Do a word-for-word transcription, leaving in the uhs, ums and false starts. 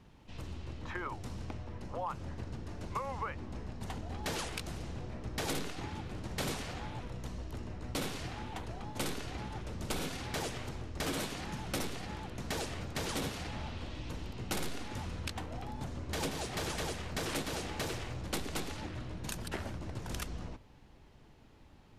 two, one, move it!